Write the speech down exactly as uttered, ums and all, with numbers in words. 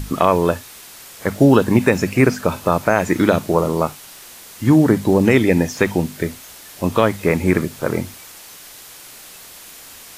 alle ja kuulet, miten se kirskahtaa pääsi yläpuolella, juuri tuo neljännes sekunti on kaikkein hirvittävin.